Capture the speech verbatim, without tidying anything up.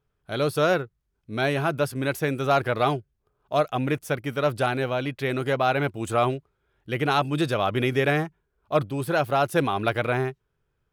Hello sir! میں یہاں دس minute سے انتظار کر رہا ہوں اور امرتسر کی طرف جانے والی ٹرینوں کے بارے میں پوچھ رہا ہوں، لیکن آپ مجھے جواب ہی نہیں دے رہے ہیں اور دوسرے افراد سے معاملہ کر رہے ہیں۔